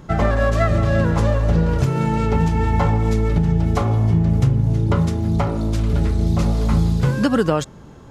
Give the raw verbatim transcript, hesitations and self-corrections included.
Dobrodošli.